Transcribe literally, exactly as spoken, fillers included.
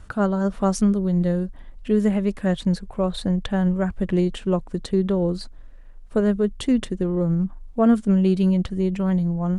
Carlyle fastened the window, drew the heavy curtains across, and turned rapidly to lock the two doors, for there were two to the room, one of them leading into the adjoining one.